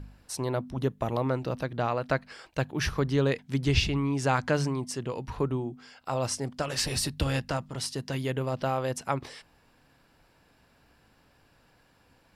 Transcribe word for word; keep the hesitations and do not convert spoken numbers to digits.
na půdě parlamentu a tak dále, tak, tak už chodili vyděšení zákazníci do obchodů a vlastně ptali se, jestli to je ta prostě ta jedovatá věc. A